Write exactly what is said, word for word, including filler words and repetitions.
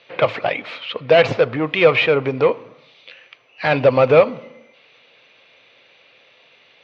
of life. So that's the beauty of Sri Aurobindo and the mother.